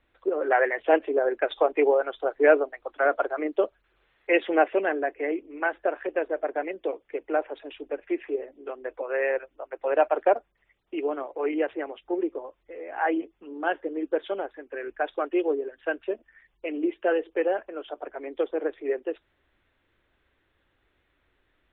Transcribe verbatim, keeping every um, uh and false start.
la del ensanche y la del casco antiguo de nuestra ciudad, donde encontrar aparcamiento. Es una zona en la que hay más tarjetas de aparcamiento que plazas en superficie donde poder donde poder aparcar. Y bueno, hoy ya hacíamos público, eh, hay más de mil personas entre el casco antiguo y el ensanche en lista de espera en los aparcamientos de residentes.